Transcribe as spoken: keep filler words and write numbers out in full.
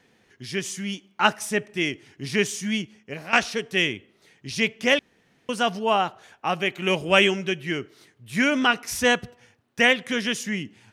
Je suis accepté, je suis racheté. J'ai quelque chose à voir avec le royaume de Dieu. Dieu m'accepte tel que je suis.